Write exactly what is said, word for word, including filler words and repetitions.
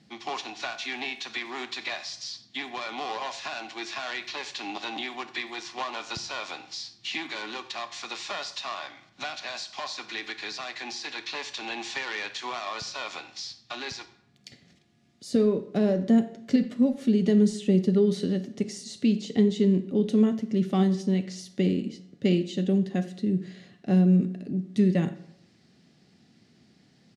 Important that you need to be rude to guests. You were more offhand with Harry Clifton than you would be with one of the servants. Hugo looked up for the first time. That is possibly because I consider Clifton inferior to our servants. Elizabeth. So uh, that clip hopefully demonstrated also that the text-to-speech engine automatically finds the next space, page. I don't have to um, do that.